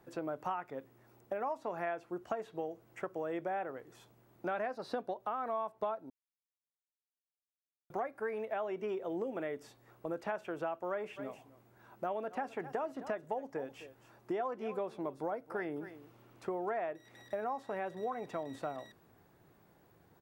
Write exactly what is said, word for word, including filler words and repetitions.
It's in my pocket, and it also has replaceable triple A batteries. Now it has a simple on-off button. The bright green L E D illuminates when the tester is operational. Now when the tester does detect voltage, the L E D goes from a bright green to a red, and it also has warning tone sound.